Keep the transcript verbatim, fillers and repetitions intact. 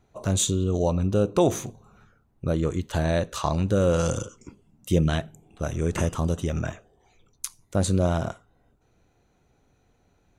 但是我们的豆腐那有一台唐的点麦，对吧？有一台唐的点麦，但是呢，